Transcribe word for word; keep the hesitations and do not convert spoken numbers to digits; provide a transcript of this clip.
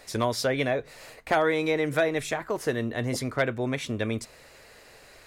And also, you know, carrying in in vain of Shackleton and, and his incredible mission. I mean,